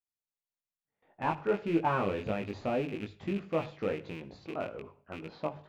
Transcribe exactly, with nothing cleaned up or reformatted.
After a few hours, I decided it was too frustrating and slow, and the software